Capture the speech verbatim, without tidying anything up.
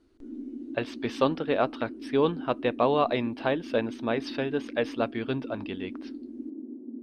Als besondere Attraktion hat der Bauer einen Teil seines Maisfeldes als Labyrinth angelegt.